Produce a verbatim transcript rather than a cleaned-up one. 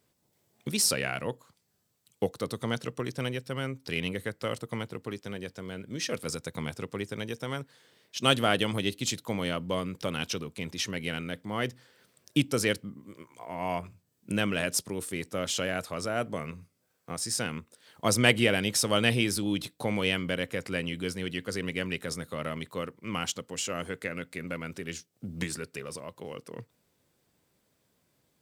visszajárok, oktatok a Metropolitan Egyetemen, tréningeket tartok a Metropolitan Egyetemen, műsort vezetek a Metropolitan Egyetemen, és nagy vágyam, hogy egy kicsit komolyabban tanácsadóként is megjelennek majd. Itt azért a nem lehetsz proféta a saját hazádban, azt hiszem, az megjelenik, szóval nehéz úgy komoly embereket lenyűgözni, hogy ők azért még emlékeznek arra, amikor másnaposan hökelnökként bementél és bűzlöttél az alkoholtól.